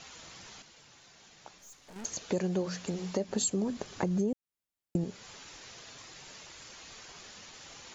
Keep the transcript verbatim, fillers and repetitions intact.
Стас Пердушкин, Депеш Мод один.